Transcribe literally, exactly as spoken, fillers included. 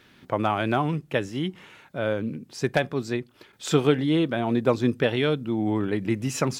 pendant un an quasi, euh, s'est imposé. Se relier, ben, on est dans une période où les, les dissensions